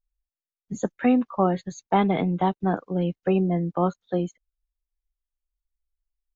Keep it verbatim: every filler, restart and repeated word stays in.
The Supreme Court suspended indefinitely Freeman both places.